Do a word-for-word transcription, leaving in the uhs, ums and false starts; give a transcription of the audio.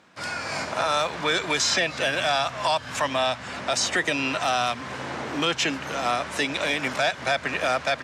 Uh, we're, we're sent uh, up from a, a stricken um, merchant uh, thing in Papua, uh, Papua